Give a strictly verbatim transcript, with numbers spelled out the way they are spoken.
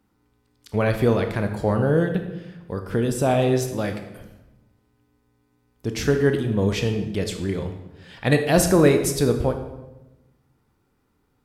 when I feel like kind of cornered or criticized, like the triggered emotion gets real. And it escalates to the point